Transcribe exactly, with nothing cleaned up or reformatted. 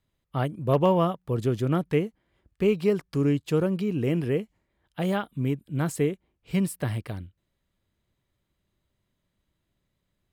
ᱟᱡ ᱵᱟᱵᱟᱣᱟᱜ ᱯᱨᱚᱡᱳᱡᱚᱱᱟ ᱛᱮ ᱯᱮᱜᱮᱞ ᱛᱩᱨᱩᱭ ᱪᱳᱣᱨᱚᱝᱜᱤ ᱞᱮᱱ ᱨᱮ ᱟᱭᱟᱜ ᱢᱤᱫ ᱱᱟᱥᱮ ᱦᱤᱸᱥ ᱛᱟᱦᱮᱸᱠᱟᱱ ᱾